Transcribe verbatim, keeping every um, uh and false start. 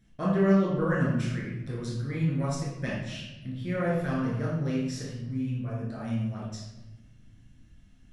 Under a laburnum tree there was a green rustic bench, and here I found a young lady sitting reading by the dying light.